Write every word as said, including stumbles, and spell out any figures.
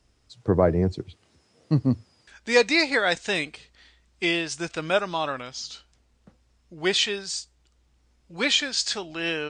provide answers. The idea here, I think, is that the metamodernist wishes wishes to live